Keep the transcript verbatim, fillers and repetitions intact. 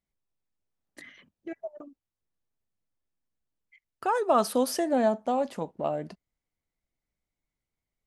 Ya, galiba sosyal hayat daha çok vardı.